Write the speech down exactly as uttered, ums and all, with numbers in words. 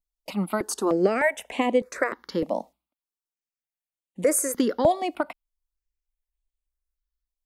converts to a large padded trap table. This is the only precaution